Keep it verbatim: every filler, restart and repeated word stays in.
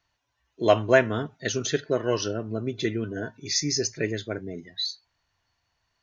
L'emblema és un cercle rosa amb la mitja lluna i sis estrelles vermelles.